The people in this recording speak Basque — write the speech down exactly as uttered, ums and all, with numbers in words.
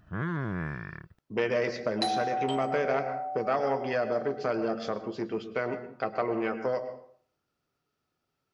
Bere aizpa Elisarekin batera, pedagogia berritzaileak sortu zituzten Kataluniako